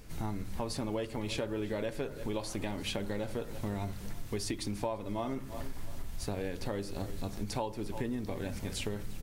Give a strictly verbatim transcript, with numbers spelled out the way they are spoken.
Um, obviously on the weekend we showed really great effort. We lost the game, we showed great effort. We're, um, we're six and five at the moment. So yeah, Terry's uh, entitled to his opinion, but we don't think it's true.